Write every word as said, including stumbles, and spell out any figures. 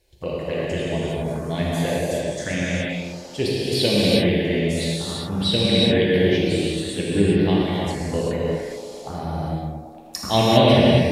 book that are just wonderful. Mindset, training, just so many great things, um, so many great coaches. It's a really comprehensive book. Um, on